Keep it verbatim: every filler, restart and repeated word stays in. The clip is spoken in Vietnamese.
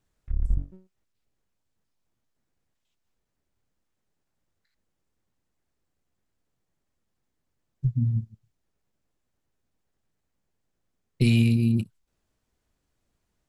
thì